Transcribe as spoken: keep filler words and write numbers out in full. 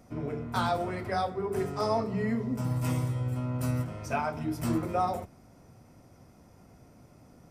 When I wake, I will be on you. Time keeps moving on.